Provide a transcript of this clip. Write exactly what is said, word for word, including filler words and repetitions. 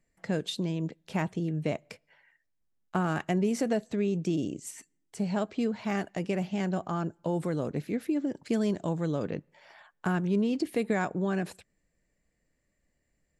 coach named Kathy Vick. Uh, and these are the three Ds to help you ha- get a handle on overload. If you're feeling, feeling overloaded, um, you need to figure out one of three.